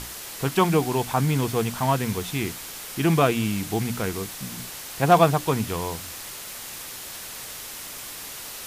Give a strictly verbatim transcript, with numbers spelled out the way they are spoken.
결정적으로 반미 노선이 강화된 것이 이른바 이 뭡니까 이거 대사관 사건이죠.